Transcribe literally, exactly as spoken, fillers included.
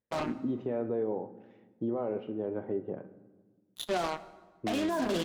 一天都有一万的时间是黑天。是啊，哎，那你